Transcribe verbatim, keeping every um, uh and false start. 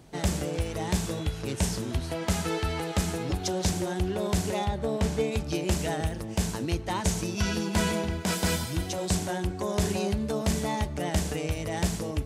Con Jesús, muchos no han logrado de llegar a meta así. Muchos van corriendo la carrera con